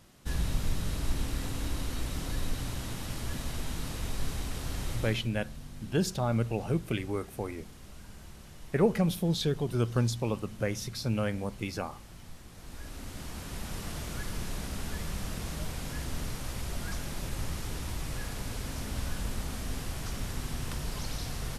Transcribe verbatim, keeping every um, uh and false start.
That this time it will hopefully work for you. It all comes full circle to the principle of the basics and knowing what these are.